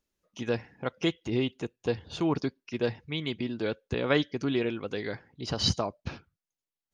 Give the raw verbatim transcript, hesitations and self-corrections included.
raketiheitjate, suurtükkide, miinipildujate ja väiketulirelvadega, lisas staap.